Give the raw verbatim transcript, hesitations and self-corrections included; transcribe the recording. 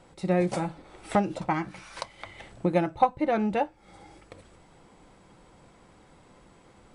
it over front to back. We're going to pop it under